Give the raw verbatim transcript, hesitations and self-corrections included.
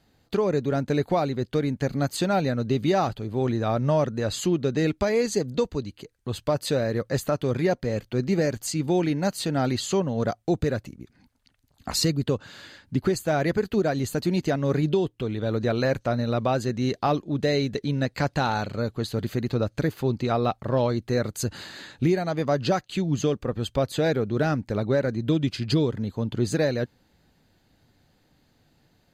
Tre ore durante le quali i vettori internazionali hanno deviato i voli da nord e a sud del paese, dopodiché lo spazio aereo è stato riaperto e diversi voli nazionali sono ora operativi. A seguito di questa riapertura, gli Stati Uniti hanno ridotto il livello di allerta nella base di Al Udeid in Qatar, questo riferito da tre fonti alla Reuters. L'Iran aveva già chiuso il proprio spazio aereo durante la guerra di dodici giorni contro Israele.